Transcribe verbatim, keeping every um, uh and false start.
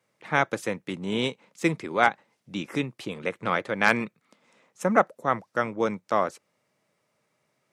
ห้าเปอร์เซ็นต์ ปีนี้ซึ่งถือว่าดีขึ้นเพียงเล็กน้อยเท่านั้นสำหรับความกังวลต่อ